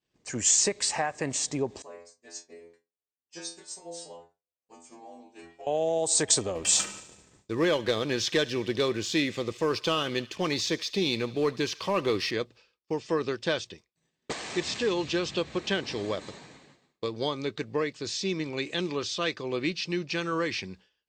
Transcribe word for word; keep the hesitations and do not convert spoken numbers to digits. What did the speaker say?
through six half-inch steel plates this big. Just gets a little slow. Went through all, all six of those. The railgun is scheduled to go to sea for the first time in twenty sixteen aboard this cargo ship for further testing. It's still just a potential weapon, but one that could break the seemingly endless cycle of each new generation